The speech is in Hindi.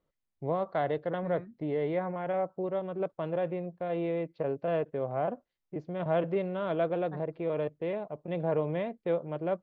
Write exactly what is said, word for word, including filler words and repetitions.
वह कार्यक्रम हम्म। रखती है। ये हमारा पूरा मतलब पंद्रह दिन का ये चलता है त्योहार। इसमें हर दिन ना अलग अलग घर की औरतें अपने घरों में त्यो मतलब